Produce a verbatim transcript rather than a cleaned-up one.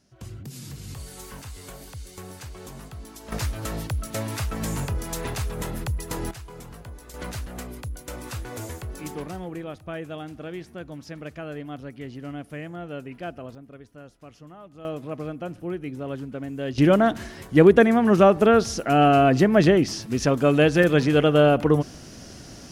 Tornem a obrir l'espai de l'entrevista, com sempre cada dimarts aquí a Girona F M, dedicat a les entrevistes personals als representants polítics de l'Ajuntament de Girona. I avui tenim amb nosaltres a Gemma Geis, vicealcaldessa i regidora de promoció.